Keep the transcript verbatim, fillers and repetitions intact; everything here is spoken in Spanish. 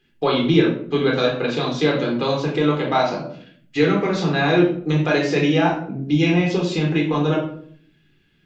cohibir tu libertad de expresión, ¿cierto? Entonces, ¿qué es lo que pasa? Yo en lo personal me parecería bien eso siempre y cuando la